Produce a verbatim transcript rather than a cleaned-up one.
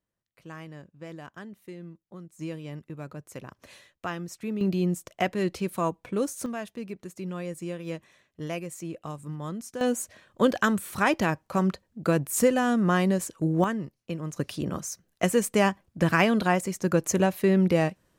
kleine Welle an Filmen und Serien über Godzilla. Beim Streamingdienst Apple T V Plus zum Beispiel gibt es die neue Serie Legacy of Monsters und am Freitag kommt Godzilla Minus One in unsere Kinos. Es ist der dreiunddreißigste Godzilla-Film, der